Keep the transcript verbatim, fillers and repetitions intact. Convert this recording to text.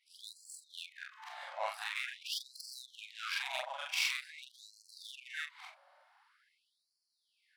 Он заверил, что не получит.